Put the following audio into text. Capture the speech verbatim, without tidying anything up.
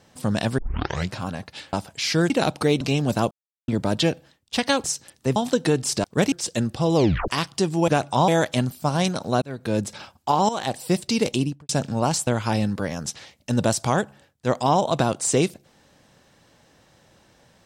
from every iconic stuff. Sure to upgrade game without your budget? Check out, they've all the good stuff. Ready and Polo Activewear got all air and fine leather goods, all at fifty to eighty percent less than high-end brands. And the best part? They're all about safe